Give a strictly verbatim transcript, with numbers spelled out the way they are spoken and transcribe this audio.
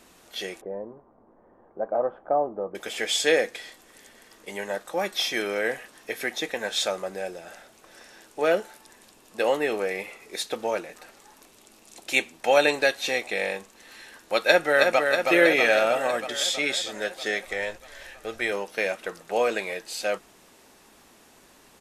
Chicken? Like arroz caldo because you're sick and you're not quite sure if your chicken has salmonella. Well, the only way is to boil it. Keep boiling that chicken. Whatever ever, bacteria ever, ever, or disease in the chicken will be okay after boiling it several